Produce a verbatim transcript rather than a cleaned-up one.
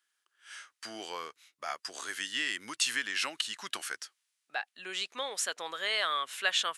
Pour, euh, bah, pour réveiller et motiver les gens qui écoutent en fait. Bah, logiquement, on s'attendrait à un flash info